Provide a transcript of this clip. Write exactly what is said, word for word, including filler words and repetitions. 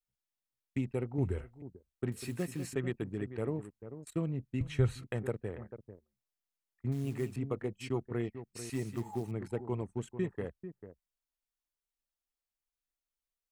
Питер Губер, председатель совета директоров Sony Pictures Entertainment. Книга Дипака Чопры «Семь духовных законов успеха»